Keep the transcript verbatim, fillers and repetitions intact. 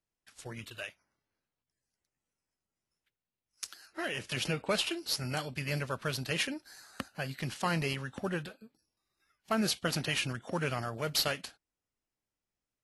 for you today. All right, if there's no questions, then that will be the end of our presentation. Uh, you can find a recorded, find this presentation recorded on our website,